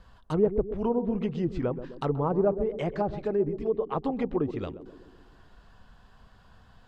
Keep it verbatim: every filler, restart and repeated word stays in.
আমি একটা পুরনো দুর্গে গিয়েছিলাম আর মাঝরাতে একা সেখানে রীতিমতো আতঙ্কে পড়েছিলাম।